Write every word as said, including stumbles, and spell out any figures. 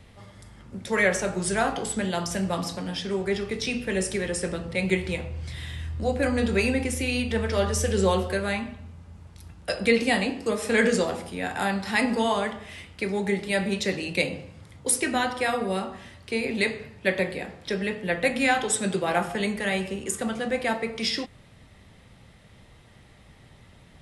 थोड़े अरसा गुजरा तो उसमें लम्स एंड बम्स बनना शुरू हो गए, जो कि चीप फिलर्स की वजह से बनते हैं, गिल्टियाँ। वो फिर उन्होंने दुबई में किसी डर्मेटोलॉजिस्ट से डिज़ोल्व करवाई, गिल्टियाँ नहीं, पूरा फिलर डिज़ोल्व किया, एंड थैंक गॉड कि वो गिल्टियाँ भी चली गई। उसके बाद क्या हुआ कि लिप लटक गया। जब लिप लटक गया तो उसमें दोबारा फिलिंग कराई गई। इसका मतलब है कि आप एक टिश्यू